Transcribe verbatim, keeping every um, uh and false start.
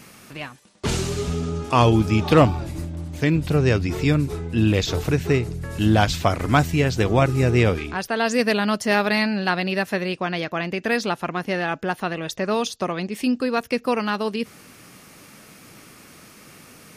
Auditron, centro de audición, les ofrece las farmacias de guardia de hoy. Hasta las diez de la noche abren la avenida Federico Anaya cuarenta y tres, la farmacia de la Plaza del Oeste dos, Toro veinticinco y Vázquez Coronado diez.